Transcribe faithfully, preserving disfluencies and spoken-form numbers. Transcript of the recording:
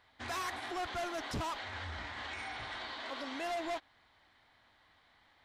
Backflip over the top of the middle rope.